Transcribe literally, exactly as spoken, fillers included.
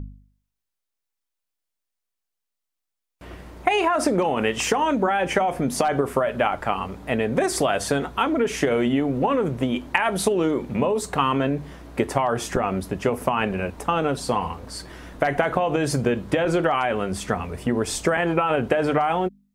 Hey, how's it going? It's Sean Bradshaw from Cyberfret dot com, and in this lesson I'm going to show you one of the absolute most common guitar strums that you'll find in a ton of songs. In fact, I call this the desert island strum. If you were stranded on a desert island,